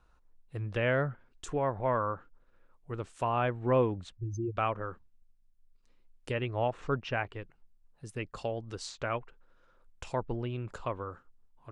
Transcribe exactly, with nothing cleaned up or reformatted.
And there, to our horror, were the five rogues busy about her, getting off her jacket as they called the stout tarpaulin cover